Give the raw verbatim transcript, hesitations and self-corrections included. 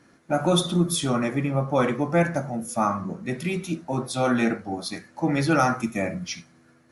La costruzione veniva poi ricoperta con fango, detriti o zolle erbose come isolanti termici.